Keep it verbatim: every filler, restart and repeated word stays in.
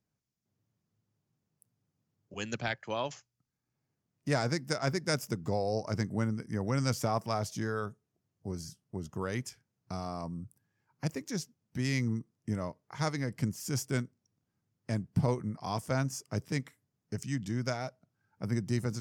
Win the Pac twelve? Yeah, I think that, I think that's the goal. I think winning the, you know winning the South last year was was great. Um, I think just being you know having a consistent and potent offense. I think if you do that, I think a defense